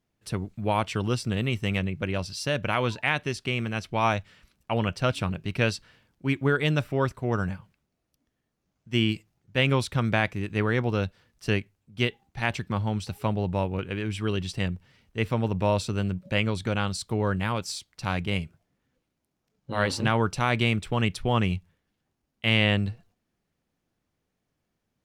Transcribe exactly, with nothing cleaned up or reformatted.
to watch or listen to anything anybody else has said, but I was at this game, and that's why I want to touch on it, because we, we're in the fourth quarter now. The Bengals come back. They were able to to get Patrick Mahomes to fumble the ball. It was really just him. They fumble the ball, so then the Bengals go down and score. Now it's tie game. All mm-hmm. right, so now we're tie game twenty twenty, and